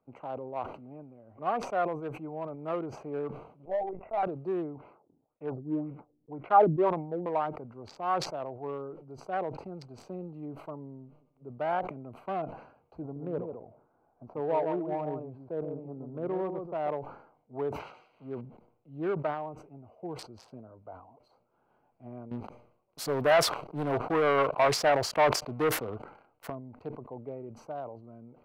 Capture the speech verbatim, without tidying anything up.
and try to lock you in there. In iSaddles, if you want to notice here, what we try to do is we we try to build them more like a dressage saddle, where the saddle tends to send you from the back and the front to the middle. And so what we want is you sit in the middle of the saddle with your your balance in the horse's center of balance. And so that's, you know, where our saddle starts to differ from typical gaited saddles. And